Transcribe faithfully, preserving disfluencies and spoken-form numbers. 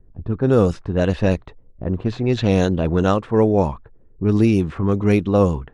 I took an oath to that effect, and kissing his hand, I went out for a walk, relieved from a great load.